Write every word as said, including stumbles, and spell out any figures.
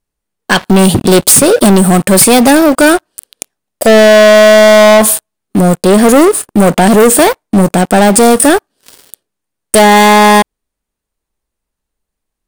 आपने लिप्स से यानी होठों से अदा होगा। कॉफ मोटे हरूफ, मोटा हरूफ है, मोटा पढ़ा जाएगा।